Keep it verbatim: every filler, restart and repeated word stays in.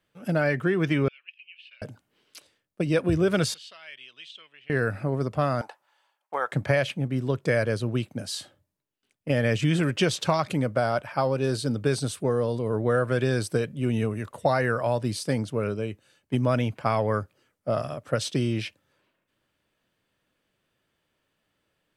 And I agree with you with everything you've said. But yet we live in a society, at least over here, over the pond, where compassion can be looked at as a weakness. And as you were just talking about how it is in the business world or wherever it is that you, you acquire all these things, whether they be money, power, uh, prestige,